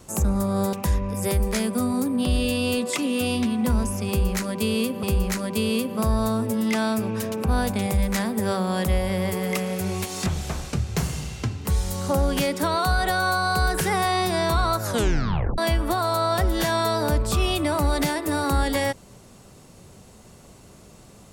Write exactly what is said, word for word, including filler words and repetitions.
So زندگانی چی ناسی مدیوی مدی والا فاده نداره خوی تاراز آخر ای والا چی نانه